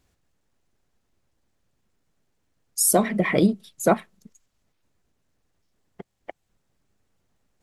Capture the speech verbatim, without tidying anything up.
صح، ده حقيقي، صح.